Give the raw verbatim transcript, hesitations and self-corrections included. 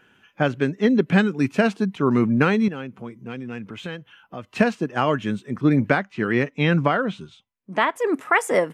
has been independently tested to remove ninety-nine point nine nine percent of tested allergens, including bacteria and viruses. That's impressive.